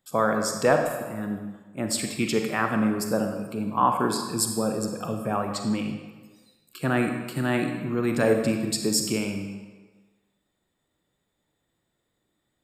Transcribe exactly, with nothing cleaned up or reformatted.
as far as depth and, and strategic avenues that a game offers is what is of value to me. Can I, can I really dive deep into this game?